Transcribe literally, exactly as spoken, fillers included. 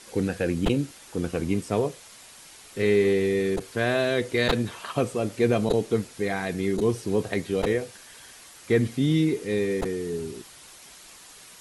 كنا خارجين كنا خارجين سوا. إيه فكان حصل كده موقف يعني بص مضحك شويه. كان في إيه